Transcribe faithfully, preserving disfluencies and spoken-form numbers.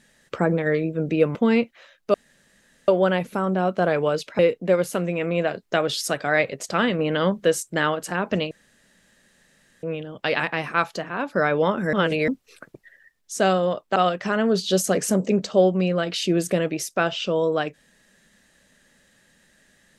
pregnant or even be a point. But, but when I found out that I was pregnant, there was something in me that, that was just like, all right, it's time, you know, this, now it's happening. You know, I, I have to have her. I want her, honey. So that kind of was just like something told me like she was going to be special. Like